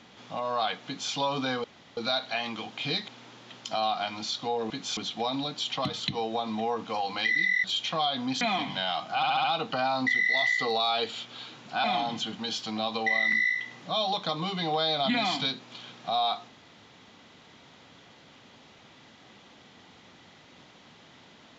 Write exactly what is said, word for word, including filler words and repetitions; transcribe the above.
Alright, a bit slow there with that angle kick. Uh, and the score was one. Let's try score one more goal maybe. Let's try missing now. Out of bounds, we've lost a life. Out of bounds, we've missed another one. Oh look, I'm moving away and I yeah. missed it. Uh,